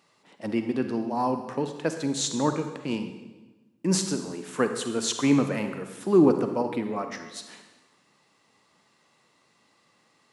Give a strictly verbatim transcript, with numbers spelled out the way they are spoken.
and emitted a loud, protesting snort of pain. Instantly, Fritz, with a scream of anger, flew at the bulky Rogers.